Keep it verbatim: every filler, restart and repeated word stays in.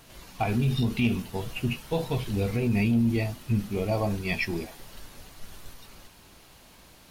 Al mismo tiempo, sus ojos de reina india imploraban mi ayuda.